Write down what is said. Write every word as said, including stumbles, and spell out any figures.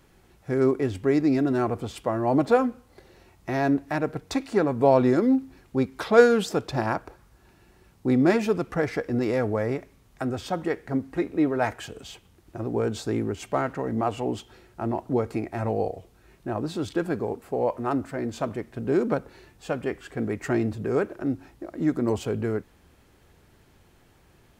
who is breathing in and out of a spirometer, and at a particular volume we close the tap, we measure the pressure in the airway, and the subject completely relaxes. In other words, the respiratory muscles are not working at all. Now, this is difficult for an untrained subject to do, but subjects can be trained to do it, and you can also do it.